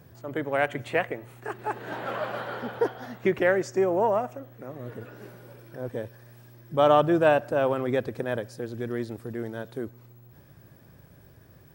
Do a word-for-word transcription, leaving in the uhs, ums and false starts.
Some people are actually checking. You carry steel wool often? No? Okay. Okay. But I'll do that uh, when we get to kinetics. There's a good reason for doing that, too.